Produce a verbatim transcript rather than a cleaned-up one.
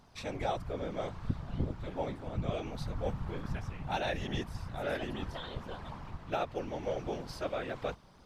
Chien de garde quand même. Hein. Donc bon, il voit un homme, c'est bon. Oui, ça, c'est... À la limite, à la limite. Là pour le moment, bon, ça va, il n'y a pas de